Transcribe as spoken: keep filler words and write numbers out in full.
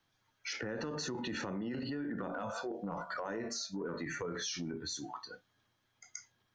Später zog die Familie über Erfurt nach Greiz, wo er die Volksschule besuchte.